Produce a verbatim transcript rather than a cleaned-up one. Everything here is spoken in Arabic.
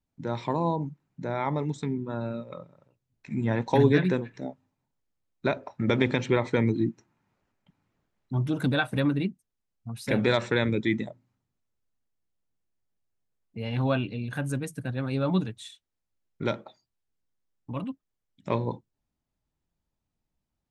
ده حرام، ده عمل موسم آه، يعني كان قوي جدا امبابي. وبتاع. لا، مبابي ما كانش بيلعب في ريال مدريد. مبدول كان بيلعب في ريال مدريد. أنا مش كان سامع. بيلعب في ريال مدريد يعني. يعني هو ال- اللي خد ذا بيست كان ريال، يبقى مودريتش لا. برضه. اه.